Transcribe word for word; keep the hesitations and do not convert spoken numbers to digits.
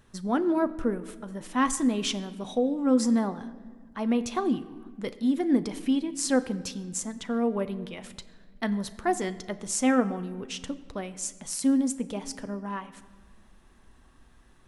As one more proof of the fascination of the whole Rosanella, I may tell you that even the defeated Serpentine sent her a wedding gift, and was present at the ceremony which took place as soon as the guests could arrive.